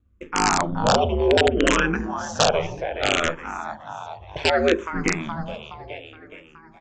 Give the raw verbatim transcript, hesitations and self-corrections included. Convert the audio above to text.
Uh, World War One setting, uh, pilot game.